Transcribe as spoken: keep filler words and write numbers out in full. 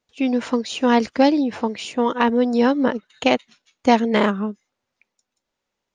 D'une fonction alcool, une fonction ammonium quaternaire.